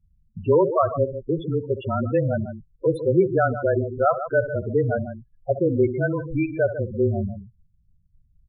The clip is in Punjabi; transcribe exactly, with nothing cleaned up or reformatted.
ਜੋ ਪਾਠਕ ਉਸ ਨੂੰ ਪਛਾਣਦੇ ਹਨ ਉਹ ਸਹੀ ਜਾਣਕਾਰੀ ਪ੍ਰਾਪਤ ਕਰ ਸਕਦੇ ਹਨ ਅਤੇ ਲੇਖਾਂ ਨੂੰ ਠੀਕ ਕਰ ਸਕਦੇ ਹਨ।